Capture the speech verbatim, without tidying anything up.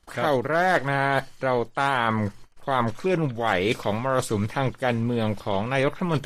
ข่าวแรกนะเราตามความเคลื่อนไหวของมรสุมทางการเมืองของนายกรัฐมนตรี